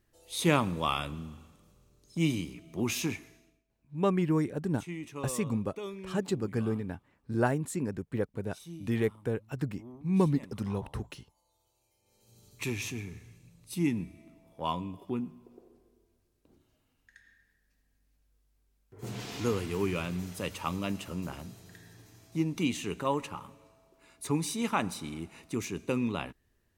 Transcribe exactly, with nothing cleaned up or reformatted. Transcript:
向晚亦不是。 ꯃꯃꯤꯔꯣꯏ ꯑꯗꯨꯅ ꯑꯁꯤꯒꯨꯝꯕ ꯊꯥꯖꯕꯒ ꯂꯣꯏꯅꯅ ꯂꯥꯏꯟꯁꯤꯡ ꯑꯗꯨ ꯄꯤꯔꯛꯄꯗ ꯗꯤꯔꯦꯛꯇꯔ ꯑꯗꯨꯒꯤ ꯃꯃꯤꯠ ꯑꯗꯨ ꯂꯥꯎꯊꯣꯛꯈꯤ꯫ 只是近黄昏，乐游原在长安城南，因地势高敞，从西汉起就是登览。